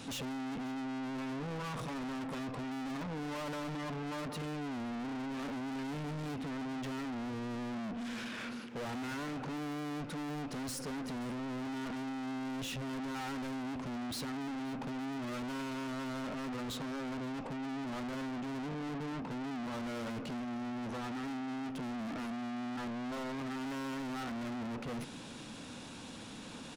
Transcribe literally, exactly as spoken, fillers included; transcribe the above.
شيء وخلقكم أول مرة وإليه ترجعون وما كنتم تستترون أن يشهد عليكم سمعكم ولا أبصاركم ولا جلودكم ولكن ظننتم أن الله لا يعلم كثيرا